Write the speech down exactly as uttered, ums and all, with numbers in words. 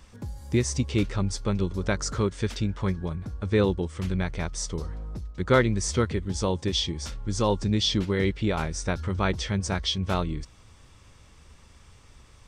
The S D K comes bundled with Xcode fifteen point one, available from the Mac App Store. Regarding the StoreKit resolved issues, resolved an issue where A P Is that provide transaction values